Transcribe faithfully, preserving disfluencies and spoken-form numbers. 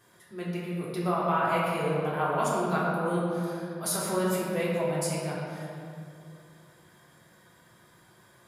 Men det gik jo det var jo bare akavet, og man har jo også nogle gange gået og så fået en feedback, hvor man tænker